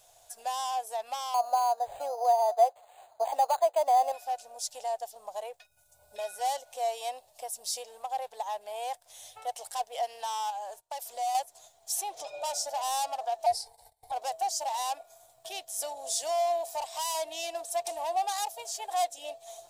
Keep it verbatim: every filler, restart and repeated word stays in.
ما زعما ما ما فيه هو هذاك، وحنا باقي كنعانيو في هذا المشكل هذا في المغرب، مازال كاين. كتمشي للمغرب العميق كتلقى بان الطفلات في سن ثلاثطاش عام أربعطاش عام كيتزوجوا فرحانين ومساكن هما ما عارفين شين غاديين.